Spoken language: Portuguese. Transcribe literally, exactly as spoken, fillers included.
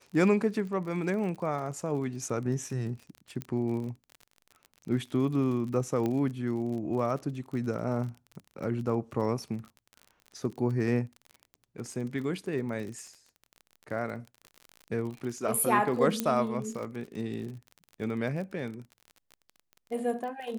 E eu nunca tive problema nenhum com a saúde, sabe? Em si, tipo, o estudo da saúde, o, o ato de cuidar, ajudar o próximo, socorrer. Eu sempre gostei, mas, cara, eu precisava Esse fazer o que eu ato gostava, de. sabe? E eu não me arrependo. Exatamente.